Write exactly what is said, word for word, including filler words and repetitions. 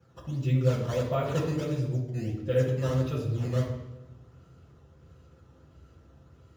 tím jinglem, ale pár kategorií zvuků, které teď máme čas vnímat